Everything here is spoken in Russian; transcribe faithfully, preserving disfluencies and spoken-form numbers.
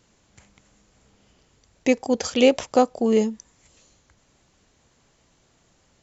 пекут хлеб в кокуе